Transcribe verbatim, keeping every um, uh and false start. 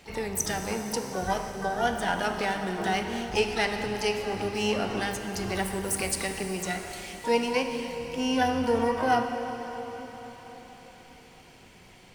तो इंस्टा पे मुझे बहुत बहुत ज़्यादा प्यार मिलता है। एक फ़ैन ने तो मुझे एक फ़ोटो भी अपना मुझे मेरा फ़ोटो स्केच करके भेजा है। तो एनीवे कि हम दोनों को अब